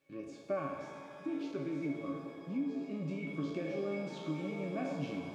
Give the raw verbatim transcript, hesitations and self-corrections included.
It's fast. Ditch the busy work. Use Indeed for scheduling, screening, and messaging.